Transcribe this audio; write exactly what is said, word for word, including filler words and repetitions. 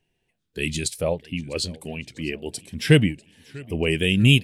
They just felt he wasn't going to be able to contribute the way they needed.